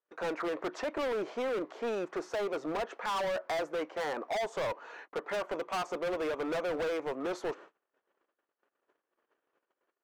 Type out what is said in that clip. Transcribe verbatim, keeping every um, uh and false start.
the country, and particularly here in Kyiv, to save as much power as they can. Also, prepare for the possibility of another wave of missile